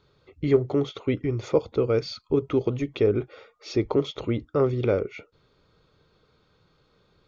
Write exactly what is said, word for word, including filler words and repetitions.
y ont construit une forteresse autour duquel s'est construit un village.